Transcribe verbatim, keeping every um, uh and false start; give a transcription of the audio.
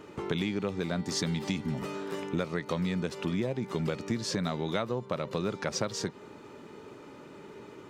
Peligros del antisemitismo. Le recomienda estudiar y convertirse en abogado para poder casarse